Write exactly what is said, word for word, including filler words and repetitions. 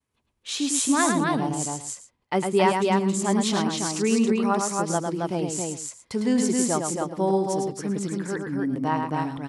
She's smiling at us as the afternoon sunshine streamed across her lovely face to lose itself in the folds of the crimson curtain in the background.